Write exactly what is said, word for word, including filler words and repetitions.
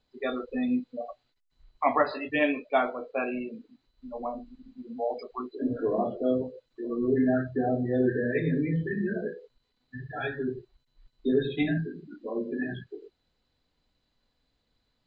together things. You know, Compress City Band with guys like Fetty and, you know, when you involved with Bruce and Carrasco did a really nice job the other day, and we've been good. These guys have give us chances. That's all we can ask for.